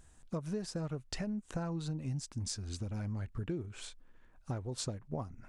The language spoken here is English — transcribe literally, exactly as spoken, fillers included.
Of this, out of ten thousand instances that I might produce, I will cite one.